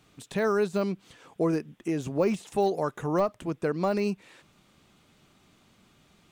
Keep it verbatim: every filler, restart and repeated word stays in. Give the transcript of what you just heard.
terrorism or that is wasteful or corrupt with their money.